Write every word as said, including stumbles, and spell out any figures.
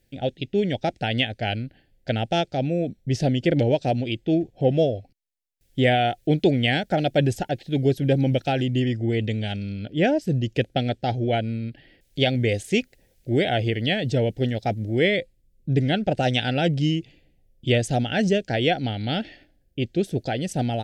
out itu nyokap tanya kan, kenapa kamu bisa mikir bahwa kamu itu homo? Ya untungnya karena pada saat itu gue sudah membekali diri gue dengan ya sedikit pengetahuan yang basic, gue akhirnya jawab ke nyokap gue dengan pertanyaan lagi. Ya sama aja kayak mama itu sukanya sama